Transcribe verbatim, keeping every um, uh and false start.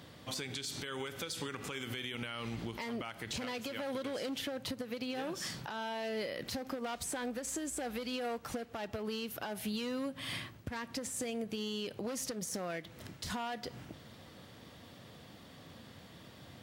I'm saying just bear with us. We're going to play the video now, and we'll and come back and chat. Can I give a little intro to the video? Yes. Uh, Toku Lapsang, this is a video clip, I believe, of you practicing the wisdom sword. Todd